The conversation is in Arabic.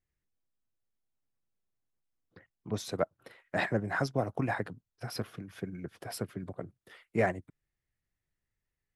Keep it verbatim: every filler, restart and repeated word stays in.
بص بقى، احنا بنحاسبه على كل حاجه بتحصل في ال- في ال- بتحصل في المكالمه. يعني